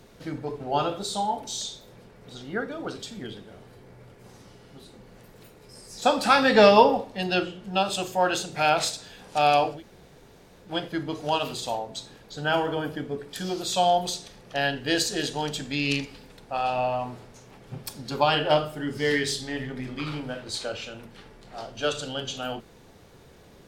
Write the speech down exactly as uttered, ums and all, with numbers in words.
through book one of the Psalms. Was it a year ago or was it two years ago? Was it... Some time ago, in the not so far distant past, uh, we went through book one of the Psalms. So now we're going through book two of the Psalms, and this is going to be um, divided up through various men who will be leading that discussion. Uh, Justin Lynch and I will